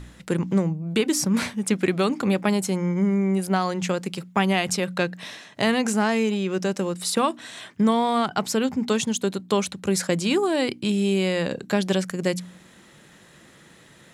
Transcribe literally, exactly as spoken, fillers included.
ну, бебисом, типа ребенком. Я понятия не знала ничего о таких понятиях, как anxiety и вот это вот все. Но абсолютно точно, что это то, что происходило. И каждый раз, когда